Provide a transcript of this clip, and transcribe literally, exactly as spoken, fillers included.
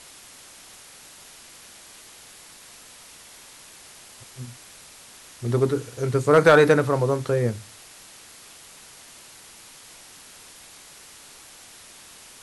انت كنت انت اتفرجت عليه تاني في رمضان طيب؟